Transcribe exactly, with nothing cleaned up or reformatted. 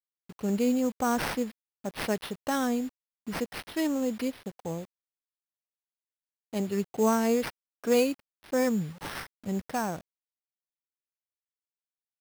To continue passive at such a time is extremely difficult and requires great firmness and courage.